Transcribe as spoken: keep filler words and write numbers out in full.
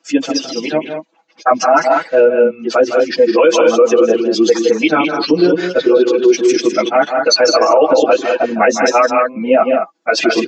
vierundzwanzig Kilometer am Tag. Ähm, jetzt weiß ich nicht, wie schnell die läuft, aber es läuft ja in der Regel so sechs Kilometer pro Stunde. Das bedeutet im Durchschnitt vier Stunden am Tag. Das heißt aber auch, dass du halt an den meisten Tagen mehr als vier Stunden